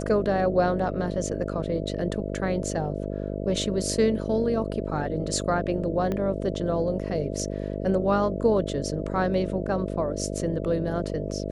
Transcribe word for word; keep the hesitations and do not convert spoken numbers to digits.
Skildale wound up matters at the cottage and took train south, where she was soon wholly occupied in describing the wonder of the Jenolan Caves and the wild gorges and primeval gum forests in the Blue Mountains.